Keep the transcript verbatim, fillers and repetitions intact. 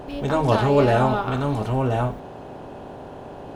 ไม่ต้องขอโทษแล้วไม่ต้องขอโทษแล้ว